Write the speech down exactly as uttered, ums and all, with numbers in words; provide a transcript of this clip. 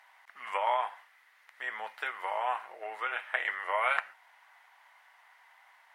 hva vi måtte hva over heimvaret.